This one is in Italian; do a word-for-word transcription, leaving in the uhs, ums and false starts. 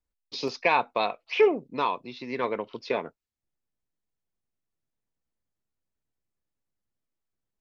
scappa. No, dici di no che non funziona.